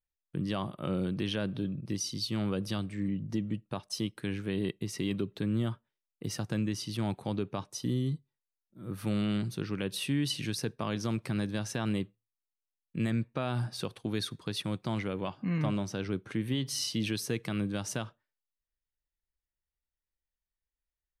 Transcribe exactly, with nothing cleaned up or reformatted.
je veux dire, euh, déjà de décisions, on va dire, du début de partie que je vais essayer d'obtenir, et certaines décisions en cours de partie vont se jouer là-dessus. Si je sais par exemple qu'un adversaire n'est, n'aime pas se retrouver sous pression autant, je vais avoir mmh. tendance à jouer plus vite. Si je sais qu'un adversaire